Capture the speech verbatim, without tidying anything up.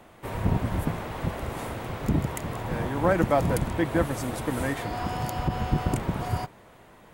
Yeah, you're right about that big difference in discrimination.